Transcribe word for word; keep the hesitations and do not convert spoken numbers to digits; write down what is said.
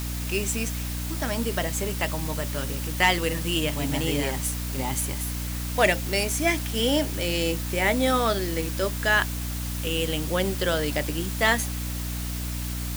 que decís justamente para hacer esta convocatoria. ¿Qué tal? Buenos días, Buenos bienvenidas. Días. Gracias. Bueno, me decías que eh, este año le toca el encuentro de catequistas